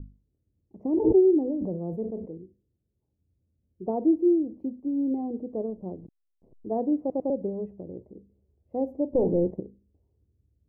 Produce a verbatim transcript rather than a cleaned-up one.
अचानक मेरी नज़र दरवाजे पर गई। दादी जी चीखती हुई मैं उनकी तरफ भागी। दादी फटाफट बेहोश पड़े थे, शायद स्लिप हो गए थे।